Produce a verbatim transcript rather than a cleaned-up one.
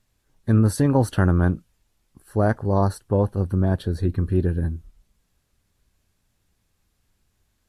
In the singles tournament, Flack lost both of the matches he competed in.